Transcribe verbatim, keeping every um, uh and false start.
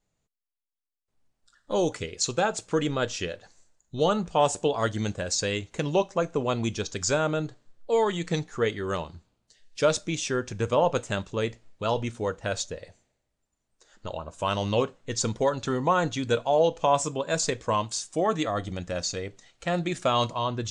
Okay, so that's pretty much it. One possible argument essay can look like the one we just examined, or you can create your own. Just be sure to develop a template well before test day. Now, on a final note, it's important to remind you that all possible essay prompts for the argument essay can be found on the